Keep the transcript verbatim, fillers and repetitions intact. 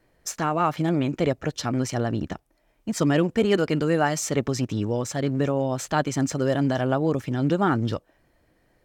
stava finalmente riapprocciandosi alla vita. Insomma, era un periodo che doveva essere positivo, sarebbero stati senza dover andare al lavoro fino al due maggio.